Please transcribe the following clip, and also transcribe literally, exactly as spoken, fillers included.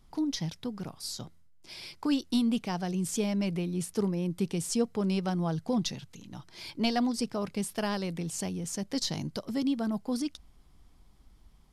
concerto grosso. Qui indicava l'insieme degli strumenti che si opponevano al concertino. Nella musica orchestrale del sei e settecento venivano così